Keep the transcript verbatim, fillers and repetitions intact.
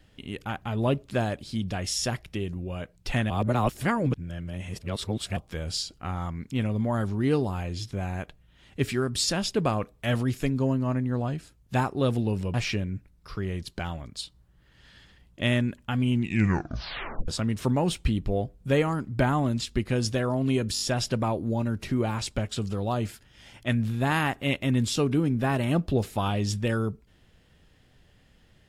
I, I liked that he dissected what ten about this. Um, you know, the more I've realized that if you're obsessed about everything going on in your life, that level of obsession creates balance. And I mean, you know, I mean, for most people, they aren't balanced because they're only obsessed about one or two aspects of their life. And that, and in so doing, that amplifies their